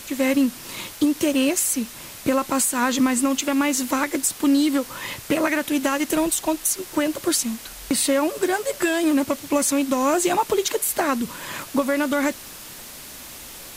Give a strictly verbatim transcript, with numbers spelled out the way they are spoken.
tiverem interesse pela passagem, mas não tiver mais vaga disponível pela gratuidade, terão um desconto de cinquenta por cento. Isso é um grande ganho, né, para a população idosa e é uma política de Estado. O governador